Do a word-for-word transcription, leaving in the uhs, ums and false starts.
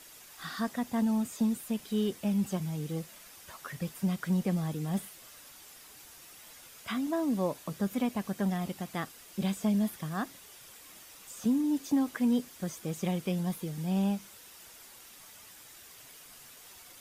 母方の親戚縁者がいる特別な国でもあります。台湾を訪れたことがある方いらっしゃいますか？親日の国として知られていますよね。